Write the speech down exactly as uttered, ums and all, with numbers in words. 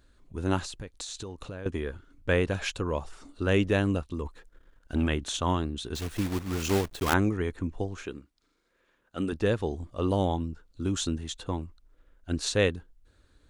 with an aspect still cloudier, bade Ashtaroth lay down that look, and made signs as if he would resort to angrier compulsion. And the devil, alarmed, loosened his tongue, and said,